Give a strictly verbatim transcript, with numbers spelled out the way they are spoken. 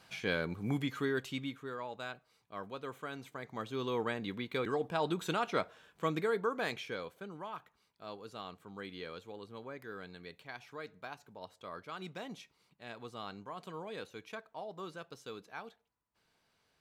um, movie career, T V career, all that. Our weather friends, Frank Marzullo, Randy Rico, your old pal Duke Sinatra from the Gary Burbank Show. Finn Rock uh, was on from radio, as well as Mo Weger, and then we had Cash Wright, the basketball star. Johnny Bench uh, was on, Bronson Arroyo. So check all those episodes out.